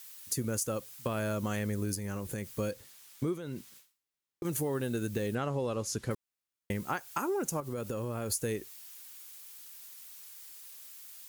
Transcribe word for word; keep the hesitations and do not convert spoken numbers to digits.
too messed up by uh, Miami losing, I don't think. But moving moving forward into the day, not a whole lot else to cover. I, I want to talk about the Ohio State